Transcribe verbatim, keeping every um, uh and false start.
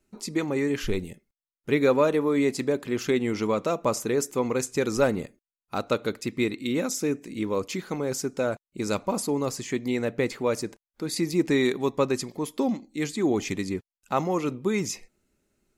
Вот тебе мое решение. Приговариваю я тебя к лишению живота посредством растерзания. А так как теперь и я сыт, и волчиха моя сыта, и запаса у нас еще дней на пять хватит, то сиди ты вот под этим кустом и жди очереди. А может быть...